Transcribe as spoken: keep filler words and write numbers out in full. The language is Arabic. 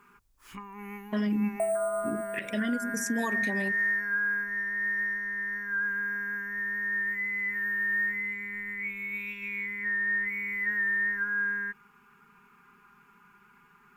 تمام. كمان استثمار كمان.